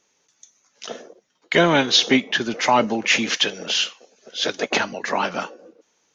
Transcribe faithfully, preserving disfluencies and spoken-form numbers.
"Go and speak to the tribal chieftains," said the camel-driver.